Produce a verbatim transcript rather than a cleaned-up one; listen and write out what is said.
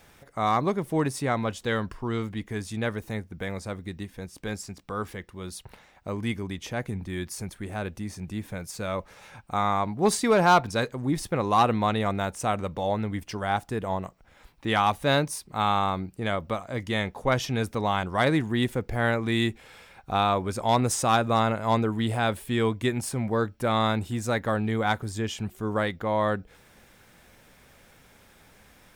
Uh, I'm looking forward to see how much they're improved because you never think the Bengals have a good defense. It's been since Burfict was a legally checking dude since we had a decent defense. So um, we'll see what happens. I, we've spent a lot of money on that side of the ball, and then we've drafted on the offense. Um, you know, but again, question is the line. Riley Reiff apparently uh, was on the sideline on the rehab field getting some work done. He's like our new acquisition for right guard.